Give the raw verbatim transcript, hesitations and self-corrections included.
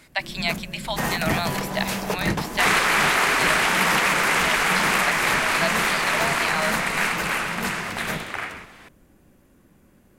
Taký nejaký defaultne normálny vzťah. Môj vzťah je taký normálny, ale